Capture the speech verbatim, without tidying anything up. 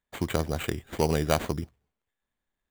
súčasť našej slovnej zásoby.